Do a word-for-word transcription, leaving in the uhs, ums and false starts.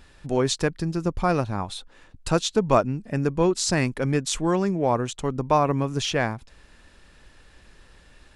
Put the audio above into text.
Boy stepped into the pilot house, touched the button, and the boat sank amid swirling waters toward the bottom of the shaft.